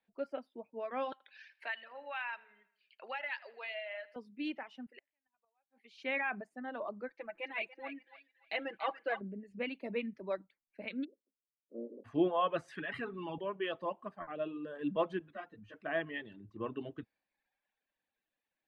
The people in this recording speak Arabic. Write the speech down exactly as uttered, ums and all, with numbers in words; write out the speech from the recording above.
قصص وحوارات، فاللي هو ورق وتظبيط عشان في الاخر انا هبقى واقفه في الشارع، بس انا لو اجرت مكان هيكون امن اكتر بالنسبه لي كبنت برضه، فاهمني؟ مفهوم. اه بس في الاخر الموضوع بيتوقف على البادجت بتاعتك بشكل عام، يعني, يعني انت برضو ممكن